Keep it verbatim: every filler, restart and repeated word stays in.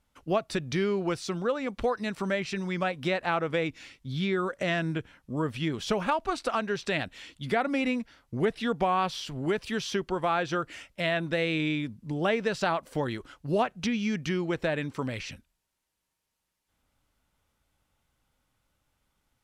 what to do with some really important information we might get out of a year-end review. So help us to understand. You got a meeting with your boss, with your supervisor, and they lay this out for you. What do you do with that information?